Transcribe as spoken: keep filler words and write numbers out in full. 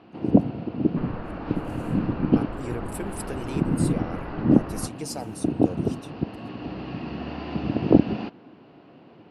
Ab ihrem fünften Lebensjahr hatte sie Gesangsunterricht.